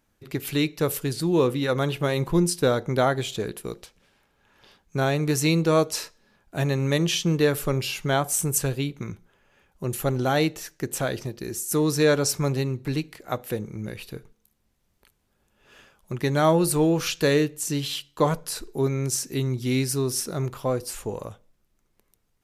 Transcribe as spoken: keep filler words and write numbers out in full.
mit gepflegter Frisur, wie er manchmal in Kunstwerken dargestellt wird. Nein, wir sehen dort einen Menschen, der von Schmerzen zerrieben und von Leid gezeichnet ist, so sehr, dass man den Blick abwenden möchte. Und genau so stellt sich Gott uns in Jesus am Kreuz vor.